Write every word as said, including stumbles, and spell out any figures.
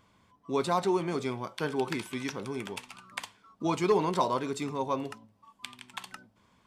我家周围没有金合环，但是我可以随机传送一波。我觉得我能找到这个金合环木。